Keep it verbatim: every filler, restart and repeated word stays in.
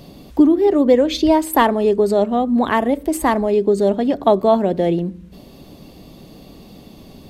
گروه رو به رشدی از سرمایه‌گذارها معرف به سرمایه‌گذارهای آگاه را داریم.